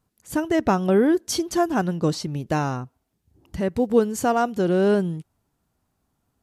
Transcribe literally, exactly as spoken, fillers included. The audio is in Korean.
상대방을 칭찬하는 것입니다. 대부분 사람들은